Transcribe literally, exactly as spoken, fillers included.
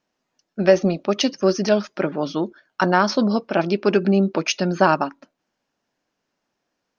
Vezmi počet vozidel v provozu a násob ho pravděpodobným počtem závad.